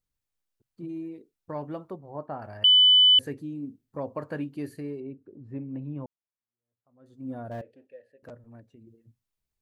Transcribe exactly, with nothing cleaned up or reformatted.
कि प्रॉब्लम तो बहुत आ रहा है। जैसे कि प्रॉपर तरीके से एक जिम नहीं हो, समझ नहीं आ रहा है कि कैसे करना चाहिए।